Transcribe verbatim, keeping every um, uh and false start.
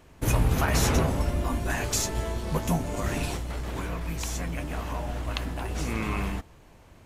Some faster on backs, but don't worry. We'll be sending you home at a nice time. Mm.